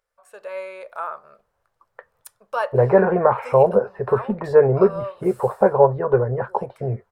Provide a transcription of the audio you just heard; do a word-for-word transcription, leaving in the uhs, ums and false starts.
a day. La galerie marchande s'est au fil des années modifiée pour s'agrandir de manière continue.